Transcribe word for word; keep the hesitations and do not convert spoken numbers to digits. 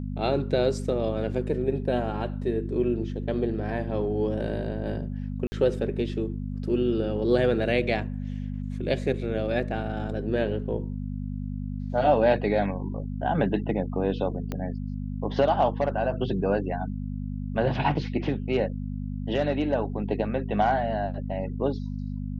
اه انت يا اسطى، انا فاكر ان انت قعدت تقول مش هكمل معاها، وكل شويه تفركشه وتقول والله ما انا راجع. في الاخر وقعت على دماغك اهو. اه وقعت جامد والله يا عم. البنت كانت كويسه وبنت ناس، وبصراحه وفرت عليها فلوس الجواز يا عم. ما دفعتش كتير فيها. جانا دي لو كنت كملت معاها كانت بص،